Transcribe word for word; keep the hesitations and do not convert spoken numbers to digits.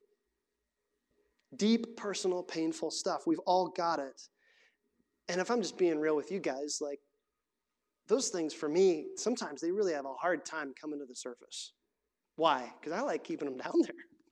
Deep, personal, painful stuff. We've all got it. And if I'm just being real with you guys, like, those things for me, sometimes they really have a hard time coming to the surface. Why? Because I like keeping them down there.